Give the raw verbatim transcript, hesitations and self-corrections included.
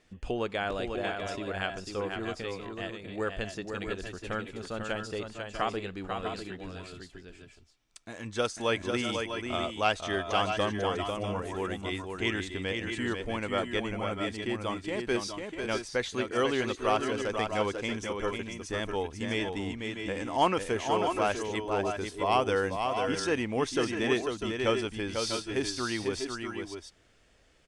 pull a guy like pull that and see what happens. So if you're looking at, at where Penn State's going to get its return from the Sunshine State, it's probably going to be one of those three positions. And just like Lee, uh, last year, John Dunmore, a former Florida Gators commit, and to your point about getting one of these kids on campus, you know, especially earlier in the process, I think Noah Cain is the perfect example. He made the an unofficial last April with his father, and he said he more so did it because of his history with